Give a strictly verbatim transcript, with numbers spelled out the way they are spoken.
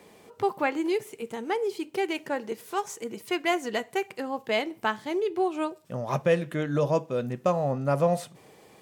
Pourquoi Linux est un magnifique cas d'école des forces et des faiblesses de la tech européenne par Rémi Bourgeot. Et on rappelle que l'Europe n'est pas en avance